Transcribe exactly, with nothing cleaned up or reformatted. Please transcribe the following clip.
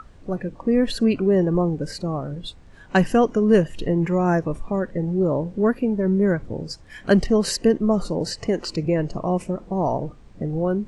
Like a clear sweet wind among the stars, I felt the lift and drive of heart and will working their miracles, until spent muscles tensed again to offer all in one